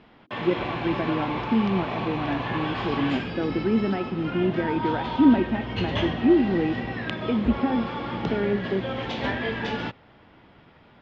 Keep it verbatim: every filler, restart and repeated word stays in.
with everybody on the team or everyone I'm communicating with. So the reason I can be very direct in my text message usually is because there is this